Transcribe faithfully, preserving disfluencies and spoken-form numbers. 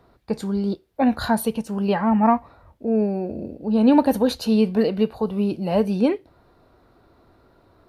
كتولي اونكراسي، كتولي عامره ويعني وما كتبغيش تهيد بلي برودوي العاديين.